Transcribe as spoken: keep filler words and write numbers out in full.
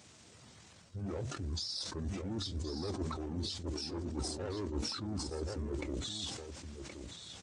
The alchemists confused the electrons with the fire of true alchemists.